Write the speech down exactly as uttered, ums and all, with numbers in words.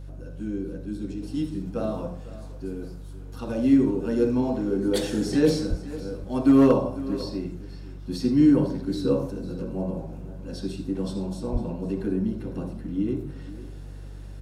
à deux, à deux objectifs. D'une part, de travailler au rayonnement de l'E H E S S euh, en dehors de ces, de ces murs, en quelque sorte, notamment dans la société dans son ensemble, dans le monde économique en particulier.